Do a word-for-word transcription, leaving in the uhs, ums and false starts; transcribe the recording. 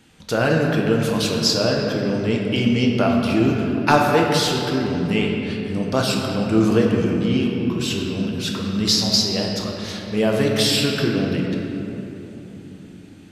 que donne François de Sales, que l'on est aimé par Dieu avec ce que l'on est, et non pas ce que l'on devrait devenir ou que ce, ce que l'on est censé être, mais avec ce que l'on est.